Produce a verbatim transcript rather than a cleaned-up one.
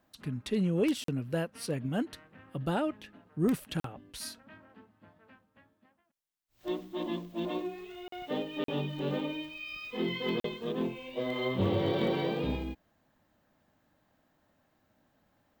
Continuation of that segment about rooftops.